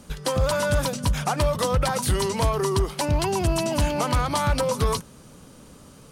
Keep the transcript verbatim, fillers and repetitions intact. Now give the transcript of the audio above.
I no go die tomorrow. Mm-hmm. My mama no go